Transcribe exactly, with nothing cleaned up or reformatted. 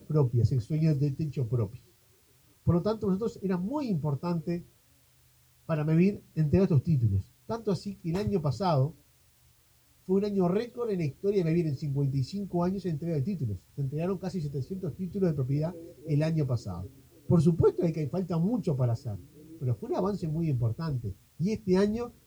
propias, experiencias de techo propio. Por lo tanto, nosotros era muy importante para medir entregar estos títulos. Tanto así que el año pasado fue un año récord en la historia de Mevir. En cincuenta y cinco años de entrega de títulos. Se entregaron casi setecientos títulos de propiedad el año pasado. Por supuesto que falta mucho para hacer, pero fue un avance muy importante. Y este año